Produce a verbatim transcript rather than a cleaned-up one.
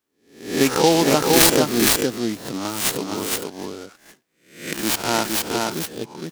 They called that discovery the master work. It was half, half liquid.